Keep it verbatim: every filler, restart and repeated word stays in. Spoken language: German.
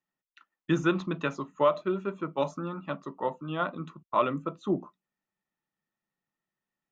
Wir sind mit der Soforthilfe für Bosnien-Herzegowina in totalem Verzug.